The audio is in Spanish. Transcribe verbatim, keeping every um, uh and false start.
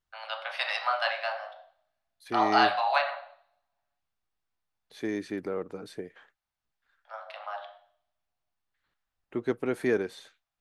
El mundo prefiere demandar y ganar. No, Sí, algo bueno. sí, sí, la verdad, sí. No, qué mal. ¿Tú qué prefieres?